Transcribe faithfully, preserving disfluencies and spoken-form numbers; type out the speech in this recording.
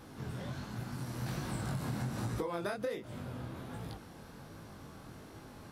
Comandante.